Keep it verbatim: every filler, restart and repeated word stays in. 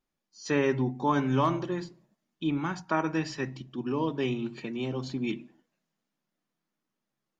Se educó en Londres y más tarde se tituló de ingeniero civil.